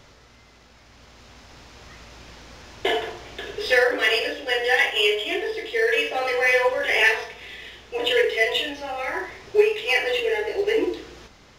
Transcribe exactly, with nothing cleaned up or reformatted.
Sir, my name is Linda, and Campus Security is on their way over to ask what your intentions are. We can't let you in our building.